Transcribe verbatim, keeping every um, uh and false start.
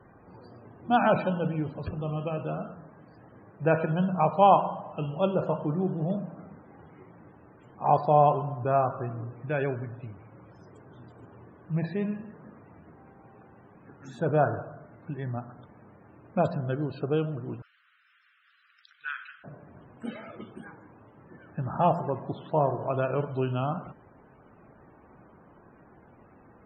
ما عاش النبي صلى الله عليه وسلم بعدها، لكن من عطاء المؤلف قلوبهم عطاء باق إلى يوم الدين، مثل السبايا في الإماء، مات النبي والسبايا موجودة، لكن إن حافظ الكفار على عرضنا